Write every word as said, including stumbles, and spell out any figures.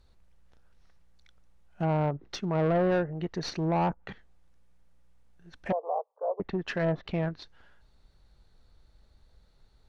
uh, to my layer and get this lock, this padlock, drag it to the trash cans.